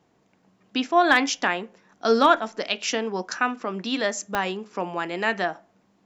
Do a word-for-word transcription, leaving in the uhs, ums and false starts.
before lunchtime a lot of the action will come from dealers buying from one another